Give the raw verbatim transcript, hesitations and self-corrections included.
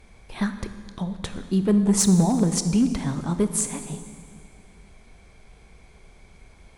can't alter even the smallest detail of its setting.